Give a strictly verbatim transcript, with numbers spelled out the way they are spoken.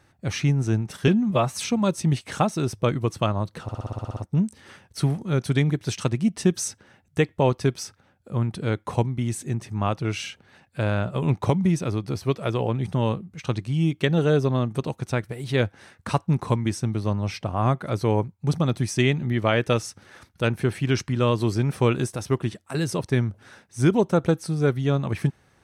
erschienen sind, drin, was schon mal ziemlich krass ist bei über zweihundert Karten. Zu, äh, zudem gibt es Strategietipps, Deckbautipps und äh, Kombis in thematisch äh, und Kombis, also das wird also auch nicht nur Strategie generell, sondern wird auch gezeigt, welche Kartenkombis sind besonders stark. Also muss man natürlich sehen, inwieweit das dann für viele Spieler so sinnvoll ist, das wirklich alles auf dem Silbertablett zu servieren. Aber ich finde